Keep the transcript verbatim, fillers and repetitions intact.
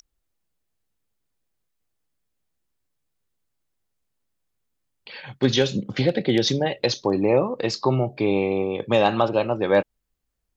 Pues yo, fíjate que yo sí me spoileo, es como que me dan más ganas de ver.